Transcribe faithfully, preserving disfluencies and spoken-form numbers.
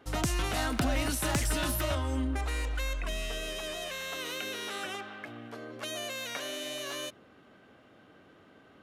and play the saxophone.